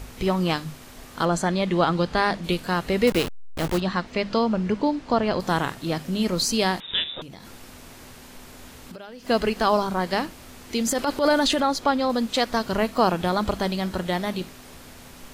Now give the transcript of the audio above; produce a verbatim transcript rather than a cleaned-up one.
Pyongyang. Alasannya dua anggota D K P B B yang punya hak veto mendukung Korea Utara, yakni Rusia dan China. Beralih ke berita olahraga, tim sepak bola nasional Spanyol mencetak rekor dalam pertandingan perdana di